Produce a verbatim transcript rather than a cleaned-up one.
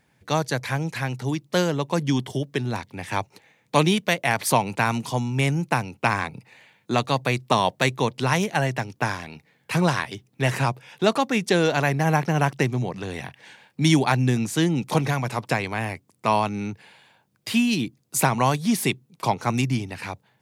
ก็จะทั้งทาง Twitter แล้วก็ YouTube เป็นหลักนะครับตอนนี้ไปแอบส่องตามคอมเมนต์ต่างๆแล้วก็ไปตอบไปกดไลค์อะไรต่างๆทั้งหลายนะครับแล้วก็ไปเจออะไรน่ารักน่ารักเต็มไปหมดเลยอ่ะมีอยู่อันนึงซึ่งค่อนข้างประทับใจมากตอนที่สามร้อยยี่สิบของคำนี้ดีนะครับ